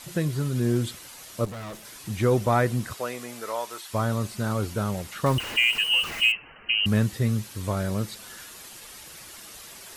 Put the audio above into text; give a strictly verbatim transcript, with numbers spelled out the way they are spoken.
things in the news about Joe Biden claiming that all this violence now is Donald Trump fomenting violence.